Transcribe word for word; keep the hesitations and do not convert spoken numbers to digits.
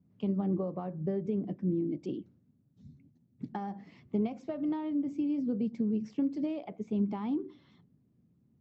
can one go about building a community? Uh, the next webinar in the series will be two weeks from today at the same time.